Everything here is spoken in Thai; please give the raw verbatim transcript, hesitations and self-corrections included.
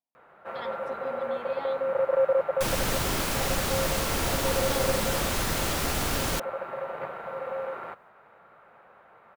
อ่านหนังสือพิมพ์วันนี้ได้ยัง